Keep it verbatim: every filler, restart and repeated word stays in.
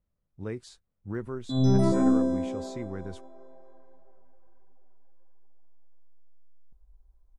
lakes, rivers, et cetera. We shall see where this